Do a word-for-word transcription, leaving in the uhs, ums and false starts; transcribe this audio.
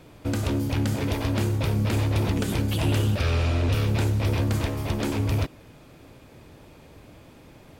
Video game.